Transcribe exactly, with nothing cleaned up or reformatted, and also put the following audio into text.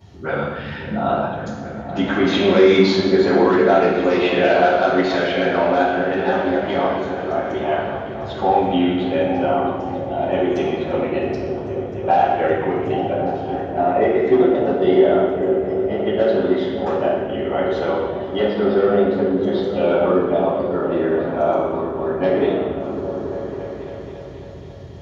uh, decreasing rates because they're worried about inflation, a, a recession, and all that. And now we have the opposite, right? We have strong views, and um, uh, everything is going to get bad very quickly. But uh, if you look at the data, it, it doesn't really support that view, right? So yes, those earnings that we just uh, heard about earlier uh, were, were negative.